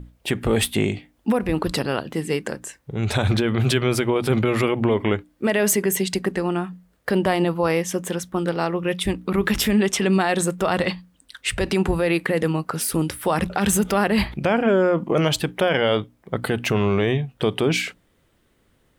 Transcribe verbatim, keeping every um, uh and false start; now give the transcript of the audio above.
Ce prostii. Vorbim cu celelalte zeități. Da, începem să căutăm pe în jurul blocului. Mereu se găsește câte una când ai nevoie să-ți răspundă la rugăciuni, rugăciunile cele mai arzătoare. Și pe timpul verii, crede-mă că sunt foarte arzătoare. Dar în așteptarea a Crăciunului, totuși,